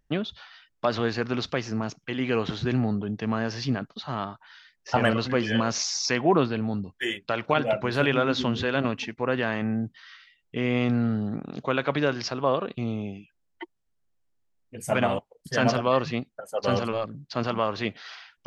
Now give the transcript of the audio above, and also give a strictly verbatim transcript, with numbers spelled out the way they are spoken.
años, pasó de ser de los países más peligrosos del mundo en tema de asesinatos a A ser de menos los países vivir. más seguros del mundo. Sí, Tal cual, tú puedes salir a las once de la noche por allá en, en ¿cuál es la capital de El Salvador? Eh, El bueno, Salvador, se San llama Salvador, sí. El San Salvador. Salvador, San Salvador, sí.